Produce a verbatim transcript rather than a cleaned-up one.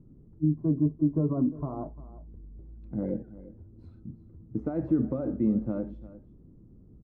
You said just because I'm caught. Alright. Besides your butt being touched,